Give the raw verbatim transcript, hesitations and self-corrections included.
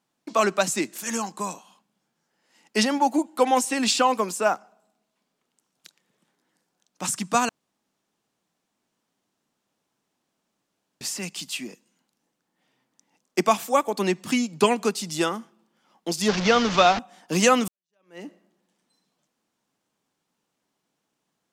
par le passé, fais-le encore. Et j'aime beaucoup commencer le chant comme ça. Parce qu'il parle. Je sais qui tu es. Et parfois, quand on est pris dans le quotidien, on se dit rien ne va, rien ne va jamais.